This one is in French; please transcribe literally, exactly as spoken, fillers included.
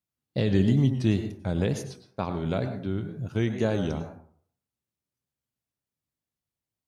Elle est limitée à l'est par le lac de Reghaïa.